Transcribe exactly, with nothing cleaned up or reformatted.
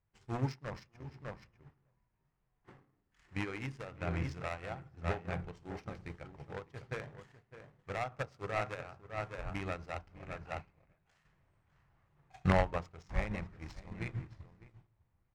slušnošću bio izabran Izraja zbog neposlušnosti kako hoćete, vrata su rade bila zatvora. No, vaskrsenjem Hristovi